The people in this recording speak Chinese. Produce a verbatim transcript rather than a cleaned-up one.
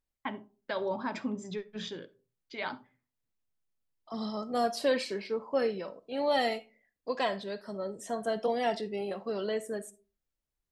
看的文化冲击就是这样。哦，那确实是会有，因为我感觉可能像在东亚这边也会有类似的